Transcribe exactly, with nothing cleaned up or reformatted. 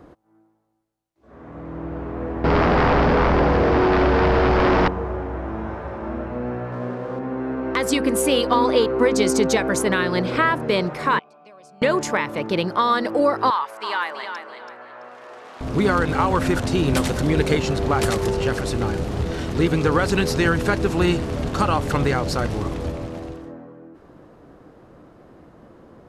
As you can see, all eight bridges to Jefferson Island have been cut. There is no traffic getting on or off the island. We are in hour fifteen of the communications blackout with Jefferson Island, leaving the residents there effectively cut off from the outside world.